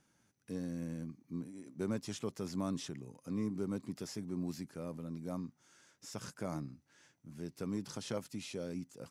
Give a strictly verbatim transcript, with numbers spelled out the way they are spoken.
באמת יש לו את הזמן שלו. אני באמת מתעסק במוזיקה, אבל אני גם שחקן, ותמיד חשבתי